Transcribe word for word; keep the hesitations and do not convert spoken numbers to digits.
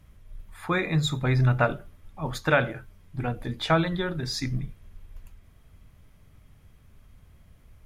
Fue en su país natal, Australia, durante el Challenger de Sídney.